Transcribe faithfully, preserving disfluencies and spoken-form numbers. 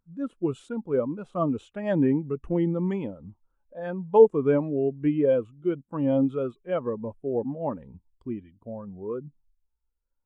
This was simply a misunderstanding between the men, and both of them will be as good friends as ever before morning," pleaded Cornwood.